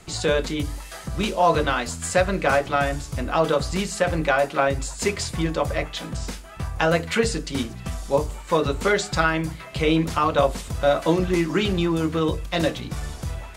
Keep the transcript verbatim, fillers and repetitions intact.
thirty, we organized seven guidelines, and out of these seven guidelines, six field of actions. Electricity, well, for the first time, came out of uh, only renewable energy.